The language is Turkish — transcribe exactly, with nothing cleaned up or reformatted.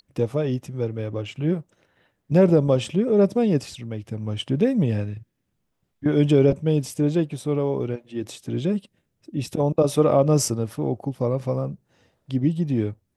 İlk defa eğitim vermeye başlıyor. Nereden başlıyor? Öğretmen yetiştirmekten başlıyor değil mi yani? Önce öğretmen yetiştirecek ki sonra o öğrenci yetiştirecek. İşte ondan sonra ana sınıfı, okul falan falan gibi gidiyor.